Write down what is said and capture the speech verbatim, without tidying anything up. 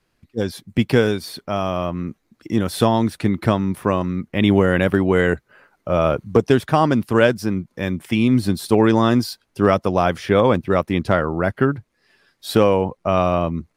because because um, you know, songs can come from anywhere and everywhere, uh, but there's common threads and and themes and storylines throughout the live show and throughout the entire record. So um,